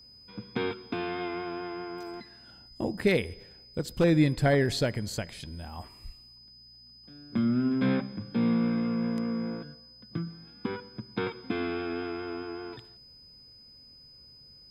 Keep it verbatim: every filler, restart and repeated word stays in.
Okay, let's play the entire second section now.